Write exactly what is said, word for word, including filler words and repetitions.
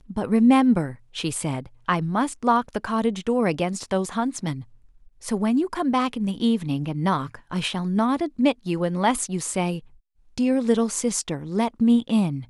"But remember," she said, "I must lock the cottage door against those huntsmen. So when you come back in the evening and knock, I shall not admit you unless you say, 'Dear little sister, let me in.'"